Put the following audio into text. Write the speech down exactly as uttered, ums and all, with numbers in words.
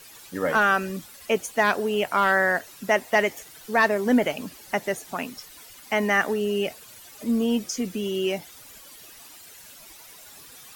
You're right. Um, it's that we are, that, that it's rather limiting at this point, and that we need to be